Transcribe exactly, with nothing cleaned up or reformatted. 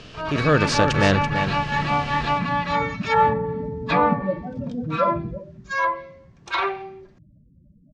He'd heard of such men.